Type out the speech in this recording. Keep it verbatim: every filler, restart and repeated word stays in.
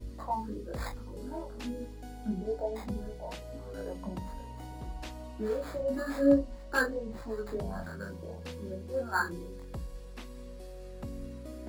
空余的时候，那可能很多公司会保持那个工程师，比如说就是半路出进来的那种，也是蓝领。